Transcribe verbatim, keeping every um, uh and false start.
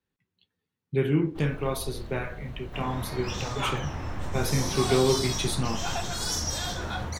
The route then crosses back into Toms River Township, passing through Dover Beach's north.